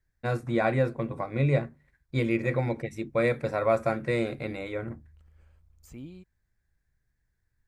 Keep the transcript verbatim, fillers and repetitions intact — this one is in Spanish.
diarias con tu familia y el irte como que sí puede pesar bastante en ello, ¿no? Sí,